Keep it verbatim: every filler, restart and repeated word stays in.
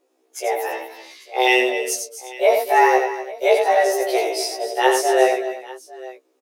together. And if that, if that is the case, if that's the